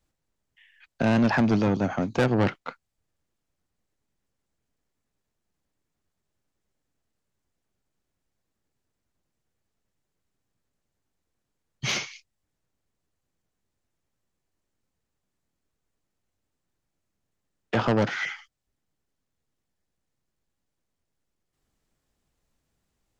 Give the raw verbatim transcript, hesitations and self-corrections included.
انا الحمد لله والله يا محمد، إنت إيه اخبارك؟ يا خبر.